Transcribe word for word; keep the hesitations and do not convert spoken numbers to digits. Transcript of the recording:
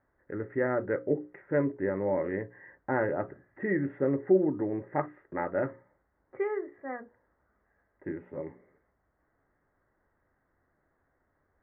eller fjärde och femte januari, är att tusen fordon fastnade. Tusen? Tusen.